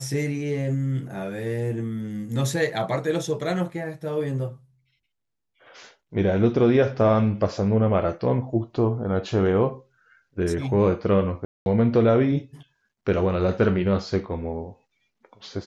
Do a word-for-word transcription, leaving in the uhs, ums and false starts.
Serie, mm, a ver, mm, no sé, aparte de Los Sopranos, ¿qué has estado viendo? Mira, el otro día estaban pasando una maratón justo en H B O de Sí. Juego de Tronos. En un momento la vi, pero bueno, la terminó hace como, no sé,